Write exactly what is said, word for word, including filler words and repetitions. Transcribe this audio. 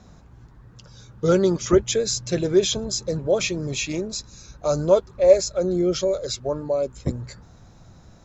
Burning fridges, televisions and washing machines are not as unusual as one might think.